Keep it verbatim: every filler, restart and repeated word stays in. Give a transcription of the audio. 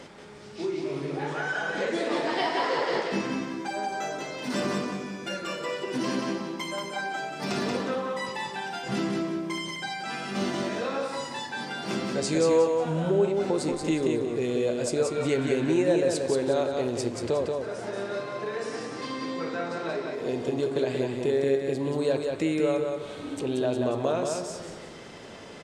Ha sido muy positivo, eh, ha sido bienvenida a la escuela en el sector. He entendido que la gente es muy activa, las mamás